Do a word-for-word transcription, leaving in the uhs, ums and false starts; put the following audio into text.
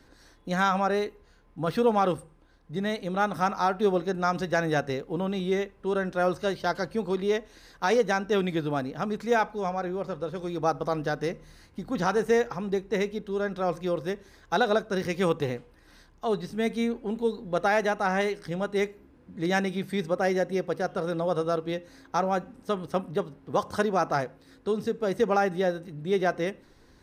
यहाँ हमारे मशहूर व मारूफ जिन्हें Imran Khan R T O बोल के नाम से जाने जाते हैं, उन्होंने ये टूर एंड ट्रैवल्स का शाखा क्यों खोली है, आइए जानते हैं उन्हीं की ज़ुबानी। हम इसलिए आपको हमारे व्यूअर्स और दर्शकों को ये बात बताना चाहते हैं कि कुछ हादसे हम देखते हैं कि टूर एंड ट्रैवल्स की ओर से अलग अलग तरीके के होते हैं, और जिसमें कि उनको बताया जाता है कीमत एक, ले जाने की फ़ीस बताई जाती है पचहत्तर से नब्बे हज़ार रुपये, और वहाँ सब सब जब वक्त करीब आता है तो उनसे पैसे बढ़ाए दिया दिए जाते हैं